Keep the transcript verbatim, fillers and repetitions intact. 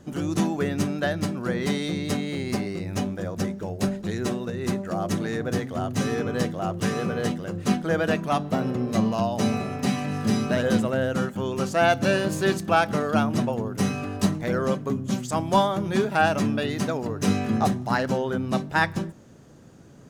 through the wind and rain. They'll be going till they drop, clippity-clop, clippity-clop, clippity-clip, clippity-clopping along. There's a letter full of sadness, it's black around the border. A pair of boots for someone who had 'em made to order. A Bible in the pack,